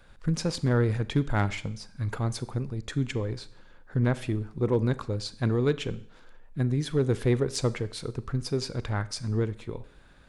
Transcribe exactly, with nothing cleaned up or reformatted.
Princess Mary had two passions, and consequently two joys, her nephew, little Nicholas, and religion, and these were the favorite subjects of the prince's attacks and ridicule.